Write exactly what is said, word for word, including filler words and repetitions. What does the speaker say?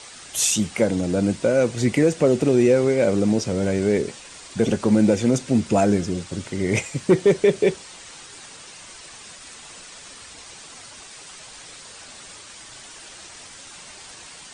Sí, carnal, la neta, pues si quieres para otro día, güey, hablamos a ver ahí de, de recomendaciones puntuales, güey, porque